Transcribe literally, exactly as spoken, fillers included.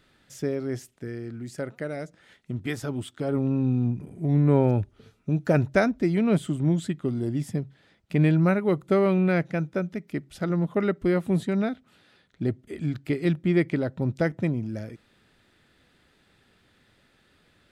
ser este Luis Arcaraz, empieza a buscar un, uno, un cantante, y uno de sus músicos le dice que en el Margo actuaba una cantante que pues, a lo mejor le podía funcionar, le, el, que él pide que la contacten y la...